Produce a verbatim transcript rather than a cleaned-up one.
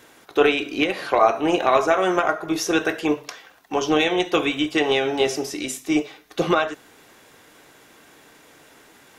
ktorý je chladný, ale zároveň má akoby v sebe taký, možno jemne to vidíte, nie, nie som si istý, kto máte